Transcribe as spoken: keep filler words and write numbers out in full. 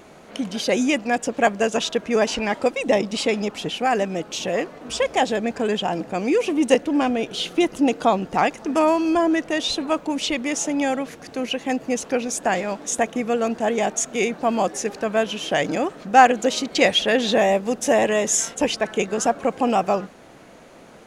Dzisiaj jedna co prawda zaszczepiła się na kowida i dzisiaj nie przyszła, ale my trzy przekażemy koleżankom. Już widzę, tu mamy świetny kontakt, bo mamy też wokół siebie seniorów, którzy chętnie skorzystają z takiej wolontariackiej pomocy w towarzyszeniu. Bardzo się cieszę, że W C R S coś takiego zaproponował.